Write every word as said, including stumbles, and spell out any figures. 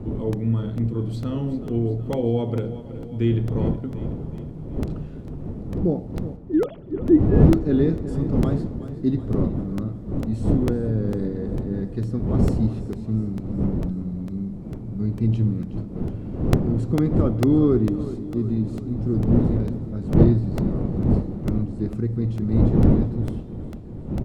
alguma introdução ou qual obra dele próprio? Bom, é ler São Tomás ele próprio, né? Isso é, é questão pacífica, assim, no entendimento. Os comentadores, eles introduzem, às vezes, para não dizer frequentemente, elementos